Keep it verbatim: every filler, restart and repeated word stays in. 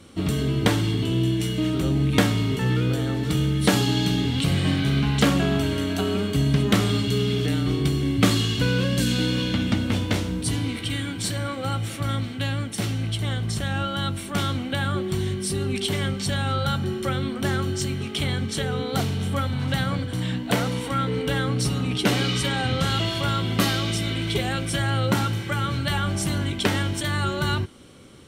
Can't tell up from down till you can't tell up.